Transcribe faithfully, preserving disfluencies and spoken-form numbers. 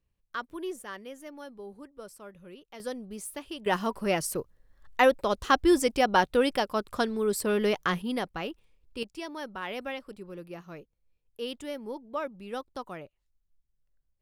আপুনি জানে যে মই বহুত বছৰ ধৰি এজন বিশ্বাসী গ্ৰাহক হৈ আছো আৰু তথাপিও যেতিয়া বাতৰি কাকতখন মোৰ ওচৰলৈ আহি নাপায় তেতিয়া মই বাৰে বাৰে সুধিবলগীয়া হয়। এইটোৱে মোক বৰ বিৰক্ত কৰে।